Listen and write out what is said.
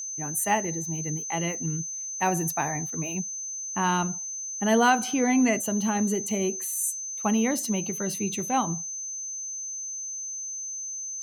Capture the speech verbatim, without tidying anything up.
on set. It is made in the edit. And that was inspiring for me. Um, and I loved hearing that sometimes it takes twenty years to make your first feature film.